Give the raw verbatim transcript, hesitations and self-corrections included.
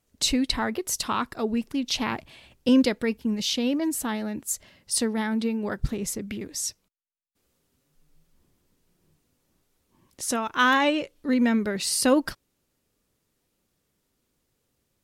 Two Targets Talk, a weekly chat aimed at breaking the shame and silence surrounding workplace abuse. So I remember so clearly